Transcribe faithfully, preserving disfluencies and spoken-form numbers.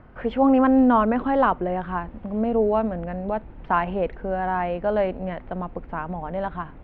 คือช่วงนี้มันนอนไม่ค่อยหลับเลยอะค่ะก็ไม่รู้ว่าเหมือนกันว่าสาเหตุคืออะไรก็เลยเนี่ยจะมาปรึกษาหมอนี่แหละค่ะ